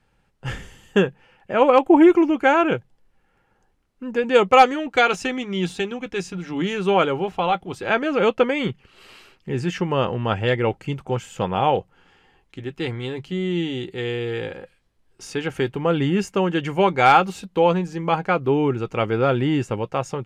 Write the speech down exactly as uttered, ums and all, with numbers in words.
é, o, é o currículo do cara. Entendeu? Pra mim, um cara ser ministro sem nunca ter sido juiz, olha, eu vou falar com você. É mesmo, eu também... Existe uma, uma regra ao quinto constitucional que determina que é, seja feita uma lista onde advogados se tornem desembargadores através da lista, a votação.